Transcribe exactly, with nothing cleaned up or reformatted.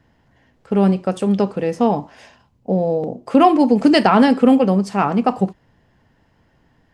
그러니까 좀 더 그래서, 어, 그런 부분. 근데 나는 그런 걸 너무 잘 아니까 걱,